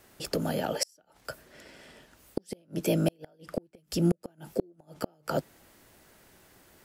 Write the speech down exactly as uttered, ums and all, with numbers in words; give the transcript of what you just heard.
vaihtomajalle saakka. Useimmiten meillä oli kuitenkin mukana kuumaa kaakaota.